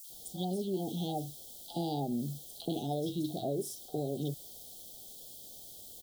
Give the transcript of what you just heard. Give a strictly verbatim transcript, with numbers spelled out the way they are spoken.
as long as you don't have um, an allergy to oats or